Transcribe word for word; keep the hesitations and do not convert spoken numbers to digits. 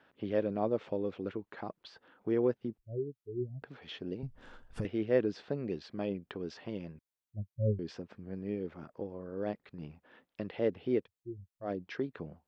He had another full of little cups, wherewith he played very artificially, for he had his fingers made to his hand, like those of Minerva or Arachne, and had hair to fried treacle.